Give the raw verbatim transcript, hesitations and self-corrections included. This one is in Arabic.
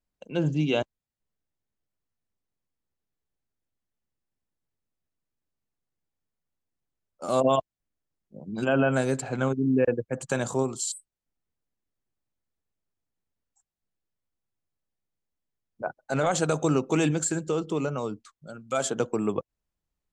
الناس دي يعني. اه، لا لا، انا جيت حناوي دي اللي في حته تانيه خالص. لا، انا بعشق ده كله، كل الميكس اللي انت قلته واللي انا قلته، انا بعشق ده كله بقى.